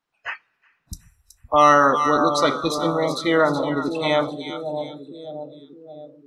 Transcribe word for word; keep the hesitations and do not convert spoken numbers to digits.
are what looks like piston rings here on the end of the cam.